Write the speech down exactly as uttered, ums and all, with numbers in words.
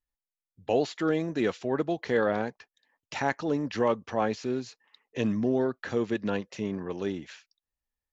bolstering the Affordable Care Act, tackling drug prices, and more COVID nineteen relief.